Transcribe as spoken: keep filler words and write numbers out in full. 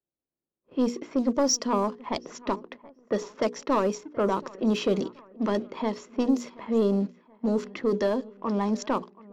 His Singapore store had stocked the sex toys products initially, but have since been moved to the online store.